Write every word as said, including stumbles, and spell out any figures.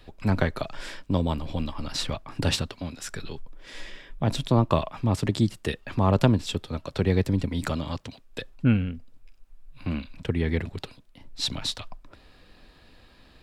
何回かノーマンの本の話は出したと思うんですけど、まあ、ちょっとなんかまあそれ聞いてて、まあ、改めてちょっとなんか取り上げてみてもいいかなと思って、うんうん、取り上げることにしました。